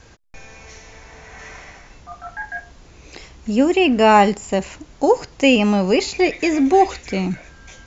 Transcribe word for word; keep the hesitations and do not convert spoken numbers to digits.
юрий гальцев ух ты мы вышли из бухты